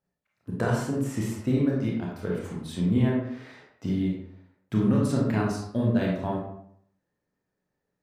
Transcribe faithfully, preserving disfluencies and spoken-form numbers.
Das sind Systeme, die aktuell funktionieren, die du nutzen kannst, um deinen Traum